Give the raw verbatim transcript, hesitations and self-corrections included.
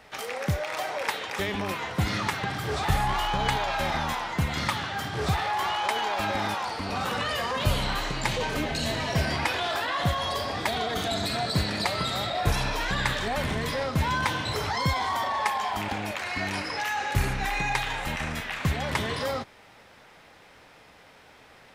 Game over.